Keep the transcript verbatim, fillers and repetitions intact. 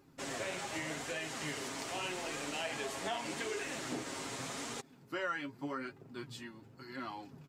Thank you, thank you. Finally, the night has come to an end. Very important that you, you know,